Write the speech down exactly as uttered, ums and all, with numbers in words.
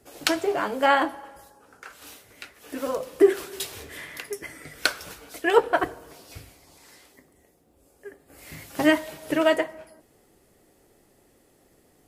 산책 안 가. 들어, 들어, 들어와. 가자, 들어가자.